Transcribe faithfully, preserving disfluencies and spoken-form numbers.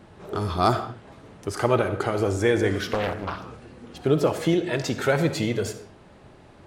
Aha. Das kann man da im Cursor sehr, sehr gesteuert machen. Ich benutze auch viel Anti-Gravity. Das